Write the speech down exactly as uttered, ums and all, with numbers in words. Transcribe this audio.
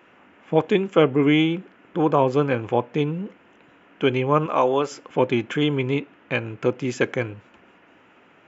fourteen February two thousand fourteen, twenty-one hours forty-three minutes and thirty seconds.